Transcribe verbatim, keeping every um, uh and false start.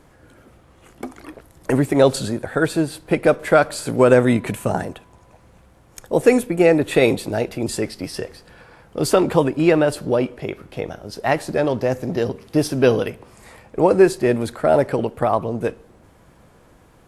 Everything else was either hearses, pickup trucks, or whatever you could find. Well, things began to change in nineteen sixty-six. Well, something called the E M S White Paper came out. It was accidental death and disability. And what this did was chronicle a problem that